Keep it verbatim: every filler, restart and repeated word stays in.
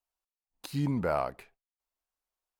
Kienberg